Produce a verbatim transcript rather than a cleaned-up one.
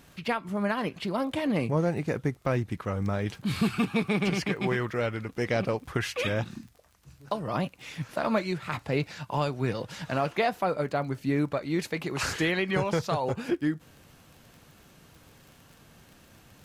to jump from an attic to one, can he? Why don't you get a big baby grow made? Just get wheeled around in a big adult pushchair. All right, if that'll make you happy, I will. And I'd get a photo done with you, but you'd think it was stealing your soul. You